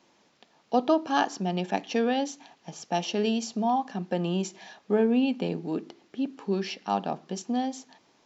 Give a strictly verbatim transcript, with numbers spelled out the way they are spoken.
auto parts manufacturers especially small companies worry they would be pushed out of business